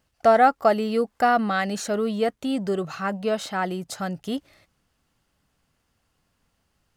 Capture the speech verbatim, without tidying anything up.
तर कलियुगका मानिसहरू यति दुर्भाग्यशाली छन् कि